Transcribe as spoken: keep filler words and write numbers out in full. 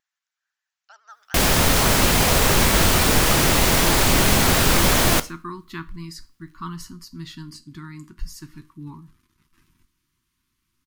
Several Japanese reconnaissance missions during the Pacific War.